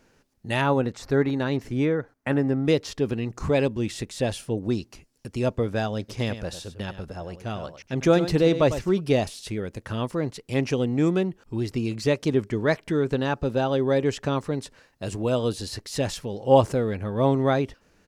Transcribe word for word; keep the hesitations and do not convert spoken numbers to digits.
Now in its thirty-ninth year, and in the midst of an incredibly successful week at the Upper Valley campus of Napa Valley College. I'm joined today by three guests here at the conference. Angela Newman, who is the Executive Director of the Napa Valley Writers Conference, as well as a successful author in her own right.